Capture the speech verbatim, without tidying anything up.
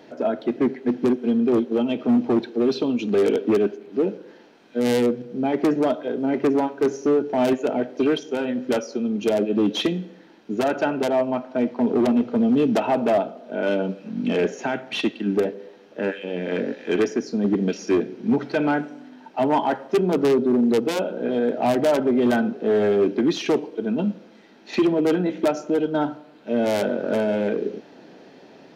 A K P hükümetleri döneminde uygulanan ekonomi politikaları sonucunda yaratıldı. Merkez, Merkez Bankası faizi arttırırsa enflasyonu mücadele için zaten daralmakta olan ekonomi daha da e, sert bir şekilde e, resesyona girmesi muhtemel. Ama arttırmadığı durumda da e, ardı ardı gelen e, döviz şoklarının firmaların iflaslarına e, e,